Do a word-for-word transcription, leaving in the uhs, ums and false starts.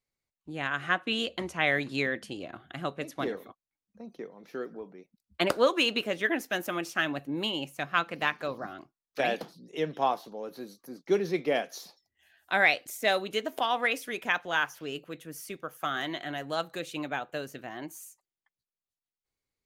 Yeah, happy entire year to you. I hope it's Thank you. wonderful. Thank you. I'm sure it will be. And it will be because you're gonna spend so much time with me, so how could that go wrong, right? That's impossible. It's as, as good as it gets. All right, so we did the fall race recap last week, which was super fun, and I love gushing about those events.